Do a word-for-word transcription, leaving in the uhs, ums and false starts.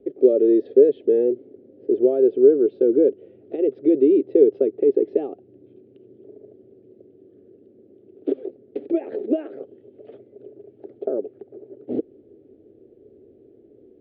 Blood of these fish, man. This is why this river is so good. And it's good to eat, too. It's like, tastes like salad. Terrible.